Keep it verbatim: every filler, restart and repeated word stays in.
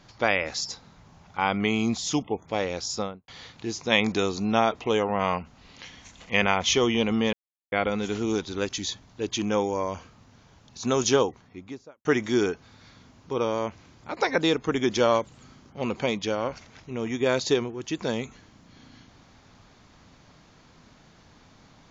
fast. I mean super fast, son. This thing does not play around. And I'll show you in a minute. I got under the hood to let you let you know uh, it's no joke. It gets out pretty good. But uh, I think I did a pretty good job on the paint job. You know, you guys tell me what you think.